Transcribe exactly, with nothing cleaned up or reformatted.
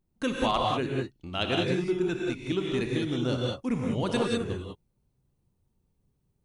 പാർട്ടികൾ നഗരജീവിതത്തിന്റെ തിക്കിലും തിരക്കിൽ നിന്ന് ഒരു മോചനം തരുന്നു.